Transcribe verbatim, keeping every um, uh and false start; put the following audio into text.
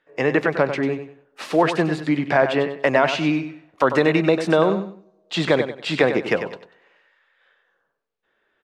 in a different country, forced in this beauty pageant, and now she, if her identity makes known, she's gonna she's gonna get killed.